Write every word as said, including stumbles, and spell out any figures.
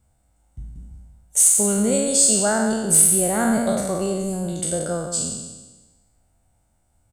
Wspólnymi siłami uzbieramy odpowiednią liczbę godzin.